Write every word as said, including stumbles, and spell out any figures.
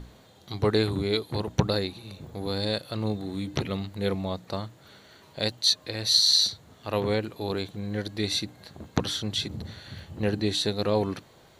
बड़े हुए और पढ़ाई की। वह अनुभवी फिल्म निर्माता, एच एस रावल और एक निर्देशित प्रशंसित निर्देशक राहुल